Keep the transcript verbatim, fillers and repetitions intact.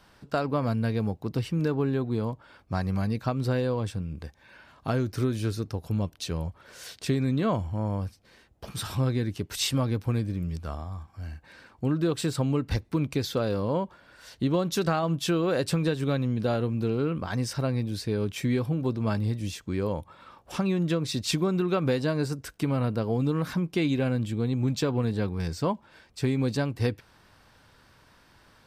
딸과 만나게 먹고 또 힘내보려고요. 많이 많이 감사해요 하셨는데 아유 들어주셔서 더 고맙죠. 저희는요 어, 풍성하게 이렇게 푸짐하게 보내드립니다. 네. 오늘도 역시 선물 백 분께 쏴요. 이번 주 다음 주 애청자 주간입니다. 여러분들 많이 사랑해 주세요. 주위에 홍보도 많이 해 주시고요. 황윤정 씨 직원들과 매장에서 듣기만 하다가 오늘은 함께 일하는 직원이 문자 보내자고 해서 저희 매장 대표